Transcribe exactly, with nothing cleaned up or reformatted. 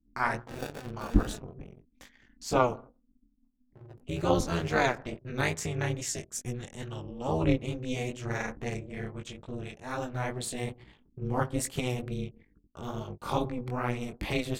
I think, in my personal opinion. So he goes undrafted in nineteen ninety-six in, in a loaded N B A draft that year, which included Allen Iverson, Marcus Camby, um, Kobe Bryant, Peyton,